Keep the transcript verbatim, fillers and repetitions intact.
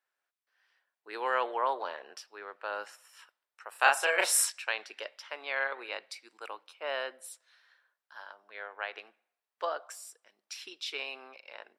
We were a whirlwind. We were both professors trying to get tenure. We had two little kids. Um, we were writing books and teaching and